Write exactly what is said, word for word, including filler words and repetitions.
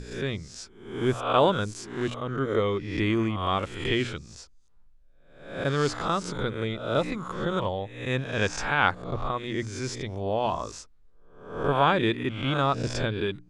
things with elements which undergo daily modifications. And there is consequently nothing criminal in an attack upon the existing laws, provided it be not attended